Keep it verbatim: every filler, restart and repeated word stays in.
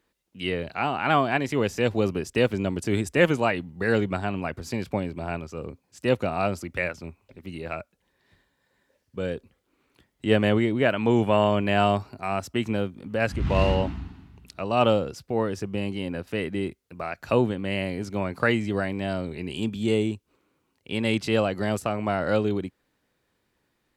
Yeah, I don't, I don't, I didn't see where Steph was, but Steph is number two. His, Steph is like barely behind him, like percentage points behind him. So Steph can honestly pass him if he get hot. But yeah, man, we we got to move on now. Uh, speaking of basketball, a lot of sports have been getting affected by COVID. Man, it's going crazy right now in the N B A, N H L, like Graham was talking about earlier with the